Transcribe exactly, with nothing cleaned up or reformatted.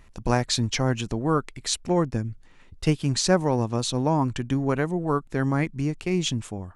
The blacks in charge of the work explored them, taking several of us along to do whatever work there might be occasion for.